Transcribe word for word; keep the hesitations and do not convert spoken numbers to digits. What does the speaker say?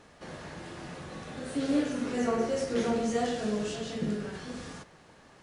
Pour finir, je vous présenterai ce que j'envisage comme recherche ethnographique.